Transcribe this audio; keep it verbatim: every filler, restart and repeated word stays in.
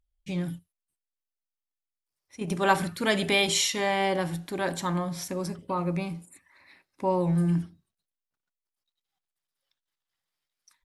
Sì, sì, tipo la frittura di pesce, la frittura, c'hanno queste cose qua, capi? Un po'... mm,